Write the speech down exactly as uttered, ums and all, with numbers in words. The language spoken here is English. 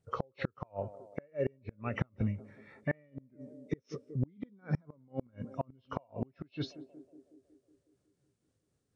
culture call at Engine, my company. And if we did not have a moment on this call, which was just